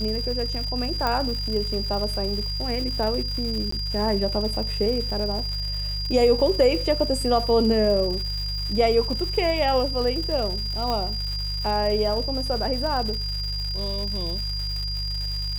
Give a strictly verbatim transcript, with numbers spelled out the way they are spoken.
menina que eu já tinha comentado, que eu tinha, tava saindo com ele e tal, e que, que ah, já tava saco cheio, tarará. E aí eu contei o que tinha acontecido, ela falou, não. E aí eu cutuquei ela, falei, então, olha lá. Aí ela começou a dar risada. Uhum.